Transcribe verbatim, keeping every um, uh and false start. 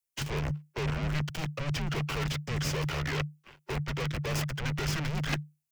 रोहित की कोचिंग का खर्च एक साथ आ गया और पिता के पास इतने पैसे नहीं थे